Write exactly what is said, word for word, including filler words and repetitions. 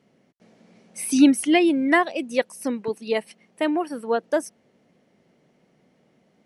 S yimeslayen-nneɣ i d-yeqsem Buḍyaf, tamurt d waṭas n tmurt.